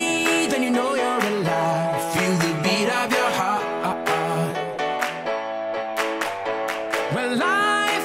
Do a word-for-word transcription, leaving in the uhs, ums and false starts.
then you know you're alive. Feel the beat of your heart. Well, life